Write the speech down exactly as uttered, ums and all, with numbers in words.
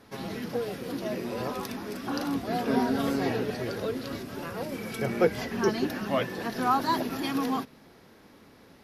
Honey, after all that, the camera won't...